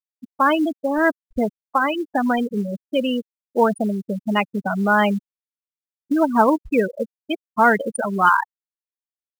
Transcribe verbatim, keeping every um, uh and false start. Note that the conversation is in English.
find a therapist, find someone in your city or someone you can connect with online to help you. It's, it's hard. It's a lot.